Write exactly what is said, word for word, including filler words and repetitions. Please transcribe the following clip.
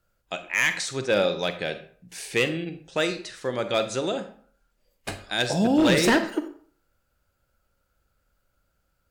an axe with a like a fin plate from a Godzilla as oh, the blade. Is that...